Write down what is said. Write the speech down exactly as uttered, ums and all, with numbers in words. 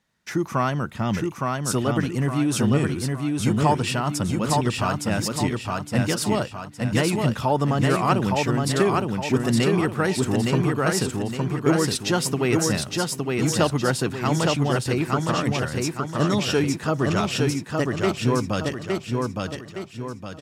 True crime or comedy, True crime or celebrity comedy. interviews or celebrity news. interviews. You or call news. the shots on you what's in your podcast, what's your podcast. And guess what? And now you can call them on your auto insurance too, with the Name Your Price tool from Progressive. It works just the way it sounds. Just the way it sounds. You tell Progressive how much you want to pay for car insurance, and they'll show you coverage options that fit your budget. Your budget. Your budget.